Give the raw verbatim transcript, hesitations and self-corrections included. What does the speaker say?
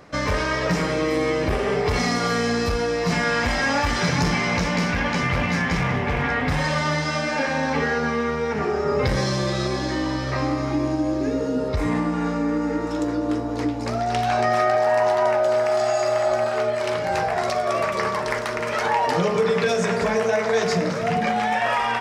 Nobody does it quite like Richard.